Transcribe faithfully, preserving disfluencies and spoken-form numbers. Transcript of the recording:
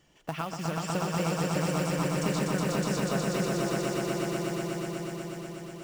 The houses are so big that there's competition.